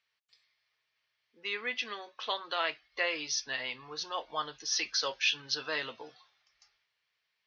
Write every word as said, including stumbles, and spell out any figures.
The original Klondike Days name was not one of the six options available.